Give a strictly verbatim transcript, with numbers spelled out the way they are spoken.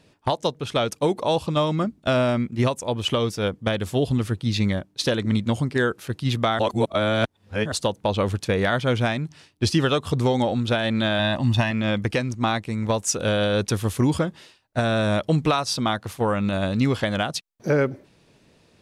had dat besluit ook al genomen. Um, die had al besloten bij de volgende verkiezingen stel ik me niet nog een keer verkiesbaar. Uh, als dat pas over twee jaar zou zijn. Dus die werd ook gedwongen om zijn, uh, om zijn uh, bekendmaking wat uh, te vervroegen. Uh, om plaats te maken voor een uh, nieuwe generatie. Uh,